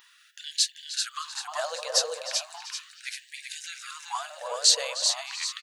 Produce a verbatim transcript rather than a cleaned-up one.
These are delegates, they can be together for one and the same.